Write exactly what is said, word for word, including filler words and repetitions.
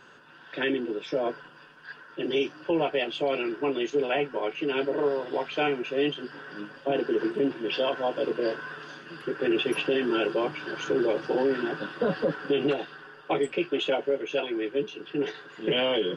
came into the shop and he pulled up outside on one of these little ag bikes, you know, like sewing machines, and I had a bit of a grin for myself. I've had about fifteen or sixteen motorbikes, and I've still got four, you know. And uh, I could kick myself for ever selling me Vincent, you know. Yeah, yeah.